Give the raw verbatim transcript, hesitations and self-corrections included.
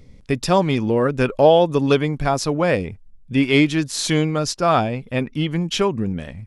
They tell me, Lord, that all the living pass away, the aged soon must die, and even children may.